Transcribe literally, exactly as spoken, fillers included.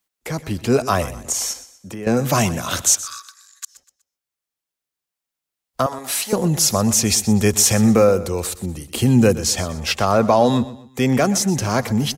Kapitel eins. Der Weihnachtsabend. Am vierundzwanzigsten Dezember durften die Kinder des Herrn Stahlbaum den ganzen Tag nicht